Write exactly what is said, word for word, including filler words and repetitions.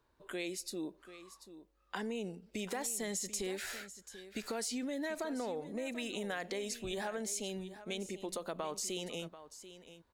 grace to grace to I mean, be that, I mean, sensitive, be that sensitive because you may never know. You may Maybe never know. in our days, Maybe we haven't days seen we haven't many people talk about seeing in.